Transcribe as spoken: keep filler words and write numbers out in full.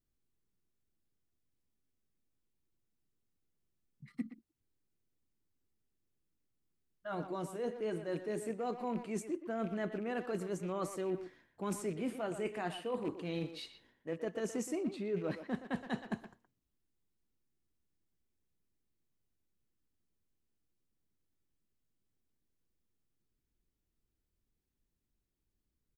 Não, com certeza, deve ter sido uma conquista e tanto, né? A primeira coisa que você, nossa, eu consegui fazer cachorro quente. Deve ter até esse sentido. Ué.